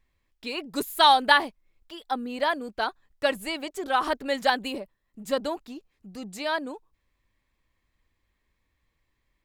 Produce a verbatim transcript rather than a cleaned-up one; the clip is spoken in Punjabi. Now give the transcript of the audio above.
ਕੀ ਗੁੱਸਾ ਆਉਂਦਾ ਹੈ ਕੀ ਅਮੀਰਾਂ ਨੂੰ ਤਾਂ ਕਰਜ਼ੇ ਵਿੱਚ ਰਾਹਤ ਮਿਲ ਜਾਂਦੀ ਹੈ ਜਦੋਂ ਕੀ ਦੂਜਿਆਂ ਨੂੰ